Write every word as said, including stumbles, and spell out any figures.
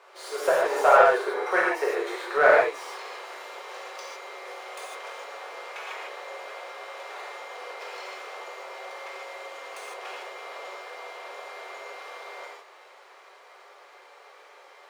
So the second side has been printed, which is great.